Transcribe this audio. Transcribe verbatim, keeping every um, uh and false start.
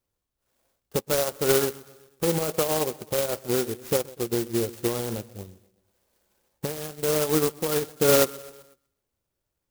capacitors, pretty much all the capacitors except for the uh, ceramic ones. And uh, we replaced uh,